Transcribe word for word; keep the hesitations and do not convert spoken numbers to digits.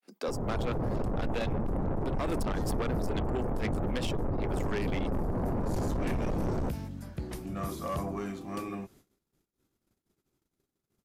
it doesn't matter. And then but other times when it was an important thing for the mission, he was really sweet. You know, it's always one of them